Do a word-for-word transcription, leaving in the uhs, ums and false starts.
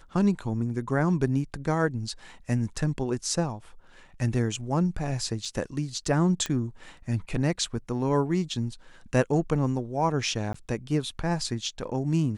honeycombing the ground beneath the gardens and the temple itself. And there is one passage that leads down to and connects with the lower regions that open on the water shaft that gives passage to Omin.